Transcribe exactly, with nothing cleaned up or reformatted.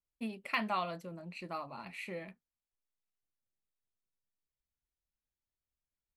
你看到了就能知道吧？是，